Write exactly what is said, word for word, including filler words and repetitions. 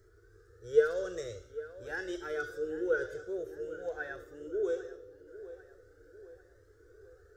yaone, yani ayafungue, achukue ufunguo ayafungue